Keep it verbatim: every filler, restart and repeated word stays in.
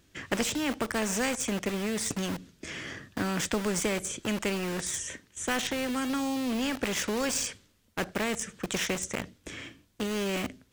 а точнее показать интервью с ним. Чтобы взять интервью с Сашей Ивановым, мне пришлось отправиться в путешествие. И